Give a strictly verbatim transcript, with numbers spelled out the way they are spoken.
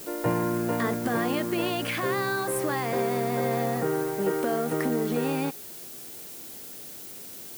I'd buy a big house where we both could live.